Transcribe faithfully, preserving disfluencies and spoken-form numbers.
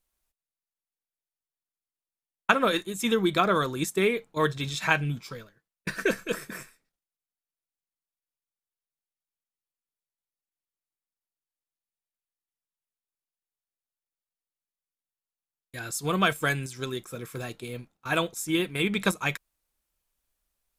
I don't know. It's either we got a release date or did he just had a new trailer? Yeah, so one of my friends is really excited for that game. I don't see it. Maybe because I